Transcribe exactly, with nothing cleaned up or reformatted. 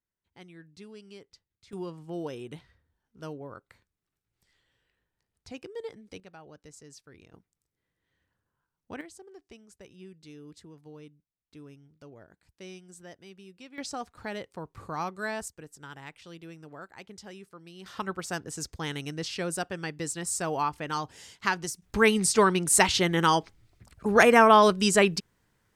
and you're doing it to avoid the work. Take a minute and think about what this is for you. What are some of the things that you do to avoid doing the work? Things that maybe you give yourself credit for progress, but it's not actually doing the work. I can tell you for me, one hundred percent this is planning, and this shows up in my business so often. I'll have this brainstorming session and I'll write out all of these ideas.